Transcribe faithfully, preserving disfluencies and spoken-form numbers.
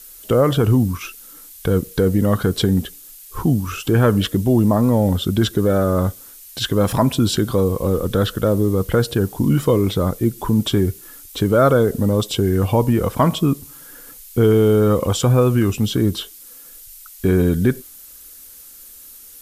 størrelse af et hus, da, da vi nok havde tænkt, hus, det her vi skal bo i mange år, så det skal være, det skal være fremtidssikret, og, og der skal derved være plads til at kunne udfolde sig, ikke kun til, til hverdag, men også til hobby og fremtid. Øh, og så havde vi jo sådan set øh, lidt